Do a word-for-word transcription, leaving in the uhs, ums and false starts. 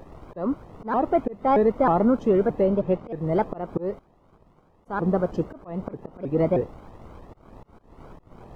நாற்பத்தி எட்டாயிரத்தி அறுநூற்றி எழுபத்தி ஐந்து ஹெக்டேர் நிலப்பரப்பு சார்ந்தவற்றுக்கு பயன்படுத்தப்படுகிறது.